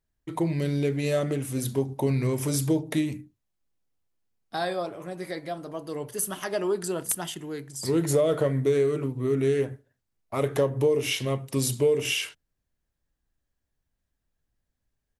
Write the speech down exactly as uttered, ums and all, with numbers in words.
لكم من اللي بيعمل فيسبوك كله فيسبوكي. ايوه الاغنيه دي كانت جامده برضه. لو بتسمع حاجه لويجز ولا بتسمعش لويجز؟ ويجز اه كان بيقول بيقول ايه، اركب بورش ما بتصبرش.